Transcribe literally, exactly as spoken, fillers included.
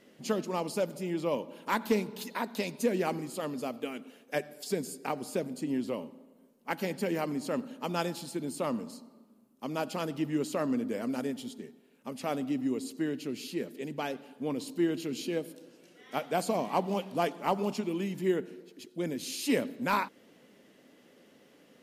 church when I was seventeen years old. I can't I can't tell you how many sermons I've done at, since I was seventeen years old. I can't tell you how many sermons. I'm not interested in sermons. I'm not trying to give you a sermon today. I'm not interested. I'm trying to give you a spiritual shift. Anybody want a spiritual shift? I, that's all. I want like I want you to leave here with a shift, not